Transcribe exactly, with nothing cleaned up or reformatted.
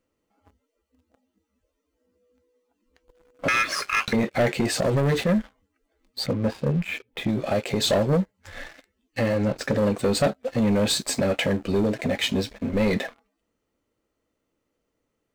iksolver right here. So message to iksolver, and that's going to link those up, and you notice it's now turned blue and the connection has been made.